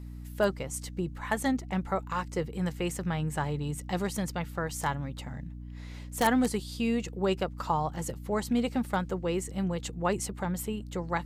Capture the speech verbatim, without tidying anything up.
focus to be present and proactive in the face of my anxieties ever since my first Saturn return. Saturn was a huge wake-up call as it forced me to confront the ways in which white supremacy directly